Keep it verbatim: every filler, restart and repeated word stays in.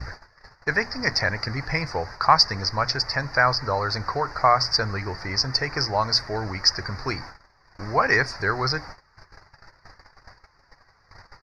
Evicting a tenant can be painful, costing as much as ten thousand dollars in court costs and legal fees and take as long as four weeks to complete. What if there was a